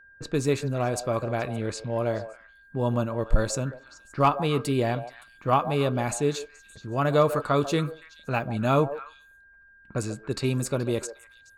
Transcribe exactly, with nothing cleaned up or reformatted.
position that I've spoken about and you're a smaller woman or person, drop me a D M, drop me a message. If you want to go for coaching, let me know, because the team is going to be ex-